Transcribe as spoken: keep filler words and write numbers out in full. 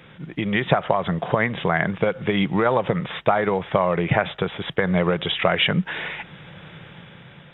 in New South Wales and Queensland that the relevant state authority has to suspend their registration.